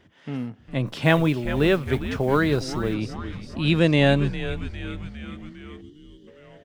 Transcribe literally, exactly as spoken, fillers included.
Hmm. And can we live victoriously even in